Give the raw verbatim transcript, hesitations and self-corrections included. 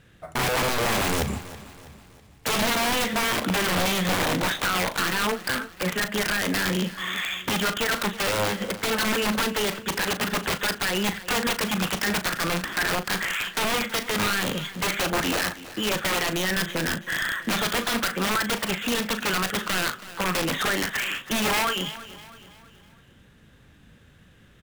De lo mismo, Gustavo, Arauca es la tierra de nadie. Y yo quiero que ustedes tengan muy en cuenta y explicarle, por supuesto, al país qué es lo que significa el departamento de Arauca en este tema de, de seguridad y de soberanía nacional. Nosotros compartimos más de trescientos kilómetros con, con Venezuela y hoy